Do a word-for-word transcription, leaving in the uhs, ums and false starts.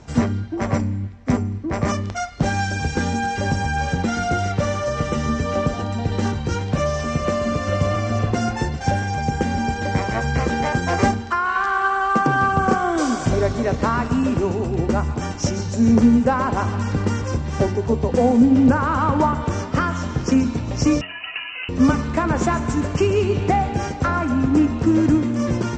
太陽が沈んだら男と女は走り真っ赤なシャツ着て会いに来る